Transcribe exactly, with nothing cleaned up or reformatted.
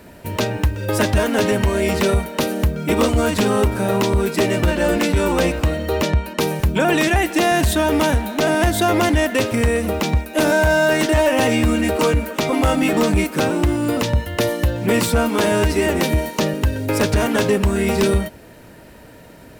Satana de moijo ibongo joka ujene badauni jo waikon loli raite swaman swaman edeke idara unicorn mami bongi kau Niswa mayo jere Satana de moijo